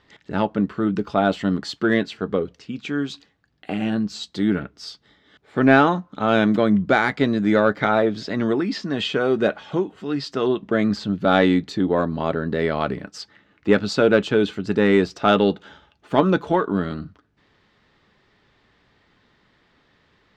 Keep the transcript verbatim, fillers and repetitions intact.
to help improve the classroom experience for both teachers and students. For now, I'm going back into the archives and releasing a show that hopefully still brings some value to our modern day audience. The episode I chose for today is titled From the Courtroom.